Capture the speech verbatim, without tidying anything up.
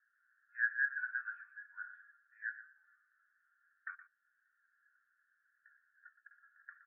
Yeah, I've been to the village only once, the year before.